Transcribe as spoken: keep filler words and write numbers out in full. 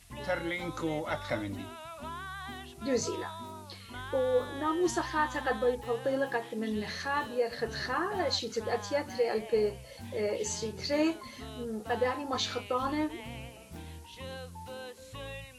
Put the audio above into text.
ترلينكو أتخمندي دوزيلا وناموسا خاطة قد بي بوطيلة من خابير خدخا شي تدأتياتري ألبي استريتري قداني مش خطانة